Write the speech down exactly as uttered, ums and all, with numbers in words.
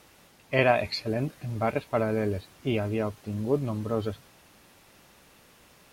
Era excel·lent en barres paral·leles i havia obtingut nombroses